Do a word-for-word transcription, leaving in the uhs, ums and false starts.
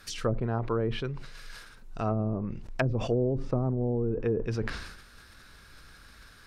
trucking operation. Um, as a whole, Sonwell is a